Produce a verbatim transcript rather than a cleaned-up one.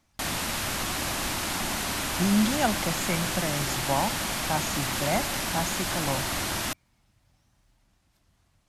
Vingui el que sempre és bo, faci fred, faci calor.